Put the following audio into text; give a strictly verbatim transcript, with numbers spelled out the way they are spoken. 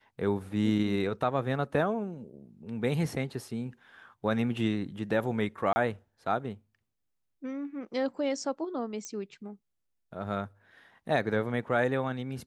Eu vi, eu tava vendo até um, um bem recente, assim, o anime de, de Devil May Cry, sabe? Uhum, eu conheço só por nome esse último. Aham. É, o Devil May Cry ele é um anime